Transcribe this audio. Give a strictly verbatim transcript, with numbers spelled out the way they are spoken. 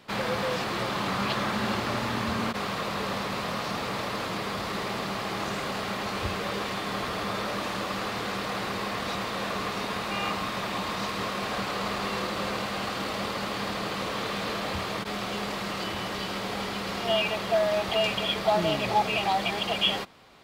Negative, sir. Update disregarded. It will be in our jurisdiction.